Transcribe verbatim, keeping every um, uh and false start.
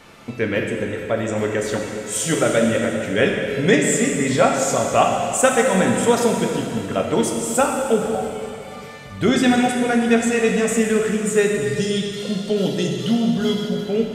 Temette, c'est-à-dire pas les invocations sur la bannière actuelle, mais c'est déjà sympa, ça fait quand même soixante petits coups gratos, ça on prend. Deuxième annonce pour l'anniversaire, et eh bien c'est le reset des coupons, des doubles coupons